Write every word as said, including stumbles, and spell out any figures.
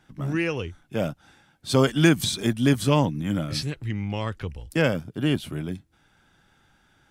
Right? Really? Yeah. So it lives. It lives on. You know. Isn't it remarkable? Yeah, it is really.